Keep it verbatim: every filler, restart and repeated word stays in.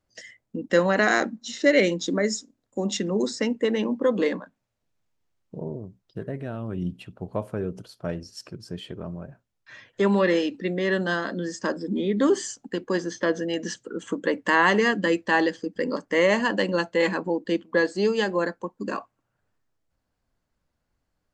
Então, era diferente, mas continuo sem ter nenhum problema. Pô, que legal. E, tipo, qual foi outros países que você chegou a morar? Eu morei primeiro na- nos Estados Unidos, depois dos Estados Unidos eu fui para a Itália, da Itália fui para a Inglaterra, da Inglaterra voltei para o Brasil e agora Portugal.